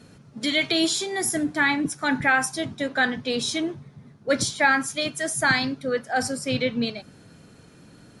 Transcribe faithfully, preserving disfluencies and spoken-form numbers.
Denotation is sometimes contrasted to connotation, which translates a sign to its associated meaning.